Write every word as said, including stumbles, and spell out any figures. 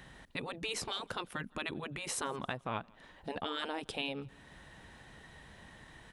It would be small comfort, but it would be some, I thought, and on I came.